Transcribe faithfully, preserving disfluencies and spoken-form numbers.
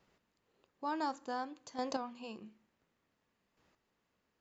One of them turned on him.